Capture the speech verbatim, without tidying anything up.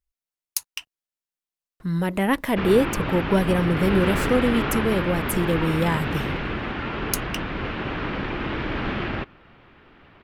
Madaraka Day tũkũngũagĩra mũthenya ũrĩa bũrũri witũ wegwatĩire wĩyathi.